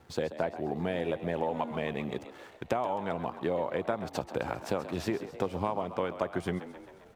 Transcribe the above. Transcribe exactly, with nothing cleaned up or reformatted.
se, että ei kuulu meille, meillä on omat meiningit. Ja tämä on ongelma, joo, ei tämmöistä saa tehdä. Se on, ja tuossa havaintoi tai kysymys